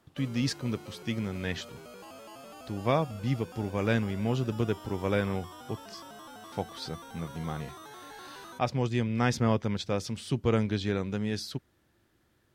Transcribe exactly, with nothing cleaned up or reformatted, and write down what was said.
и да искам да постигна нещо, това бива провалено и може да бъде провалено от фокуса на внимание. Аз може да имам най-смелата мечта, да съм супер ангажиран, да ми е супер